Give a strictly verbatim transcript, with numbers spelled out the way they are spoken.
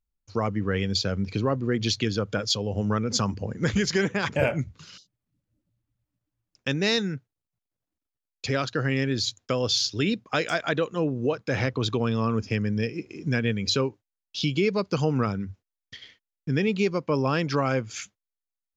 Robbie Ray in the seventh, because Robbie Ray just gives up that solo home run at some point. Like, it's going to happen. Yeah. And then Teoscar Hernandez fell asleep. I, I I don't know what the heck was going on with him in the in that inning. So he gave up the home run, and then he gave up a line drive